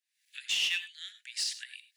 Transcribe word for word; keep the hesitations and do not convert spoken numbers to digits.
I shall not be slain.